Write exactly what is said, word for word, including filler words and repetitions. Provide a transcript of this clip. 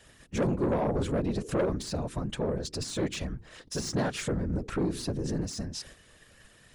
Zhongguo was ready to throw himself on Torres to search him, to snatch from him the proofs of his innocence.